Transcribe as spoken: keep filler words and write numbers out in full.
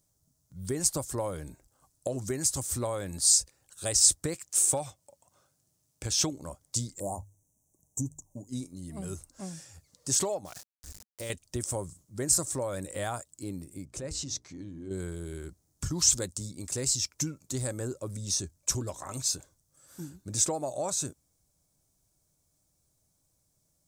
venstrefløjen og venstrefløjens respekt for personer, de er dybt uenige med. Mm. Mm. Det slår mig, at det for venstrefløjen er en, en klassisk øh, plusværdi, en klassisk dyd, det her med at vise tolerance. Mm. Men det slår mig også,